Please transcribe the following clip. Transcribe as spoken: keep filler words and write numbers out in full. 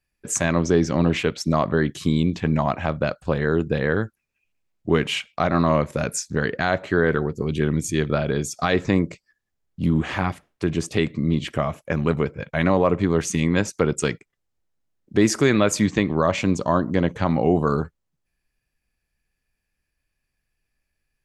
San Jose's ownership's not very keen to not have that player there, which I don't know if that's very accurate or what the legitimacy of that is. I think you have to just take Michkov and live with it. I know a lot of people are seeing this, but it's like, basically, unless you think Russians aren't going to come over,